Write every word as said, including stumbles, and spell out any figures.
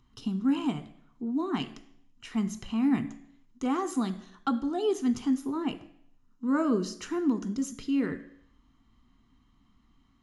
came red, white, transparent, dazzling, a blaze of intense light, rose, trembled, and disappeared.